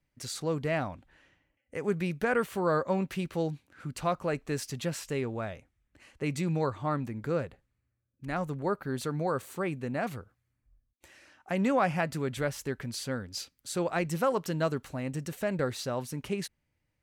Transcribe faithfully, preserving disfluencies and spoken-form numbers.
to slow down. It would be better for our own people who talk like this to just stay away. They do more harm than good. Now the workers are more afraid than ever. I knew I had to address their concerns, so I developed another plan to defend ourselves in case